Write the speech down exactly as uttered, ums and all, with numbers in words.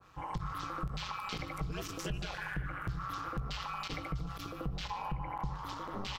Listen up.